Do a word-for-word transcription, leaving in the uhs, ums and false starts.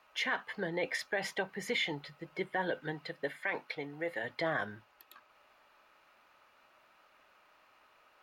Chapman expressed opposition to the development of the Franklin River Dam.